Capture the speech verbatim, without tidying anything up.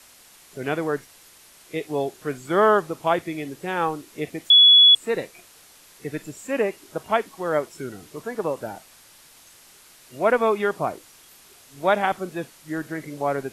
So in other words, it will preserve the piping in the town if it's acidic. If it's acidic, the pipes wear out sooner. So think about that. What about your pipes? What happens if you're drinking water that's